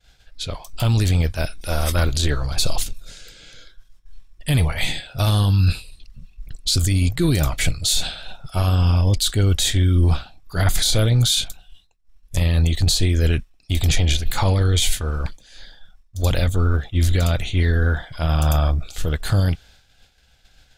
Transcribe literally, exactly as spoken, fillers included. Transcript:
So I'm leaving it that, uh, that at zero myself. Anyway, um, so the G U I options. Uh, let's go to graphic settings, and you can see that it you can change the colors for whatever you've got here uh, for the current